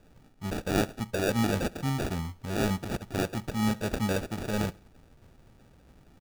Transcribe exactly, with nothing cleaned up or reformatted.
Und da ist die beiden ja dazwischen. Ja, und das ist zum Beispiel keine